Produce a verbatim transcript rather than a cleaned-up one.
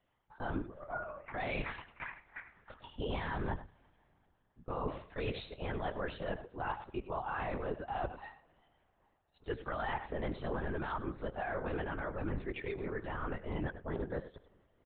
um, pray, can both preach and led worship last week while I was up just relaxing and chilling in the mountains with our women on our women's retreat. We were down in Buena Vista,